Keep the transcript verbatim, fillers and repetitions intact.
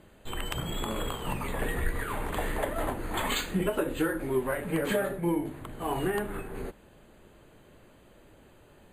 That's a jerk move right here. Jerk bro. move. Oh man.